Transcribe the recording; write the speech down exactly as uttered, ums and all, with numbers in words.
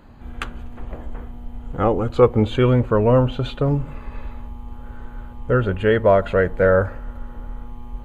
Outlets up in ceiling for alarm system. There's a J box right there.